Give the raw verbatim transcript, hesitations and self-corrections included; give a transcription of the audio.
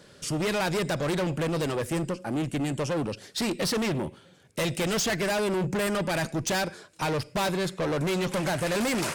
subiera la dieta por ir a un pleno de novecientos a mil quinientos euros. Sí, ese mismo, el que no se ha quedado en un pleno para escuchar a los padres con los niños con cáncer, el mismo.